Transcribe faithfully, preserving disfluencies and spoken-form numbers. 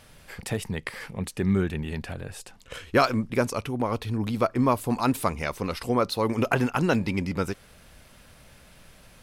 Technik und dem Müll, den die hinterlässt. Ja, die ganze atomare Technologie war immer vom Anfang her, von der Stromerzeugung und all den anderen Dingen, die man sich